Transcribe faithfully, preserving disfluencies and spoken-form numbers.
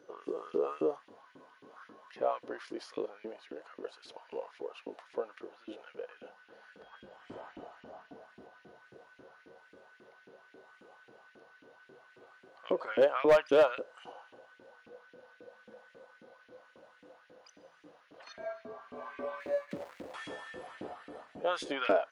Cal briefly slows enemies to recover as a small more force will prefer to precision evade. Okay, I like that. Let's do that.